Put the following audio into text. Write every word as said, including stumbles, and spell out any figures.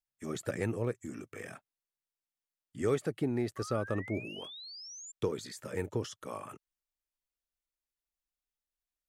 joista en ole ylpeä. Joistakin niistä saatan puhua, toisista en koskaan.